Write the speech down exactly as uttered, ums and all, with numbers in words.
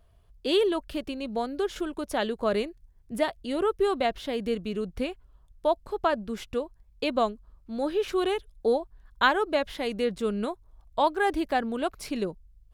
এই লক্ষ্যে তিনি বন্দর শুল্ক চালু করেন, যা ইউরোপীয় ব্যবসায়ীদের বিরুদ্ধে পক্ষপাতদুষ্ট এবং মহীশূরের ও আরব ব্যবসায়ীদের জন্য অগ্রাধিকারমূলক ছিল।